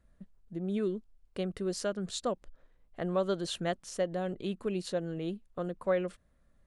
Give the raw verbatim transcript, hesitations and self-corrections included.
The mule came to a sudden stop, and Mother De Smet sat down equally suddenly on a coil of